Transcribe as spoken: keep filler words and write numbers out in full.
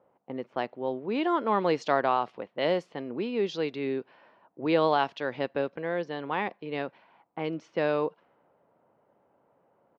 And it's like, well, we don't normally start off with this, and we usually do wheel after hip openers, and why, aren't- you know, and so